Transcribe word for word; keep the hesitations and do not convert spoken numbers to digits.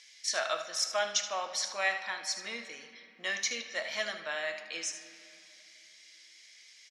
of the SpongeBob SquarePants movie noted that Hillenburg is